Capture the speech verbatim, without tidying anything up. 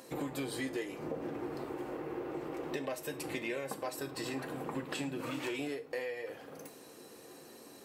Curte os vídeos aí. Tem bastante criança, bastante gente curtindo o vídeo aí. É...